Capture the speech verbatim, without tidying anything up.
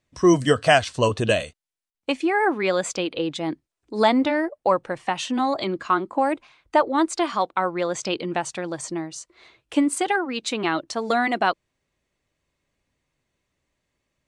Prove your cash flow today. If you're a real estate agent, lender, or professional in Concord that wants to help our real estate investor listeners, consider reaching out to learn about